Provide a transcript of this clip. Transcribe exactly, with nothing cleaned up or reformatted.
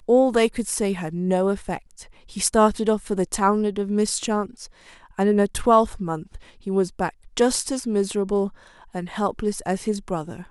All they could say had no effect. He started off for the townlet of mischance, and in a twelfth month he was back just as miserable and helpless as his brother.